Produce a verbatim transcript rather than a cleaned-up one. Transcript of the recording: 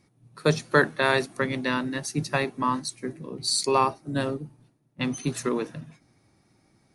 Cuthbert dies, bringing down Nessie-type monsters Sloth, Nog, and Pietro with him.